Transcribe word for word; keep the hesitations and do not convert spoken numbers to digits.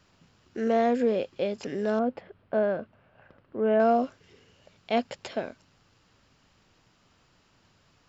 Mary is not a real actor.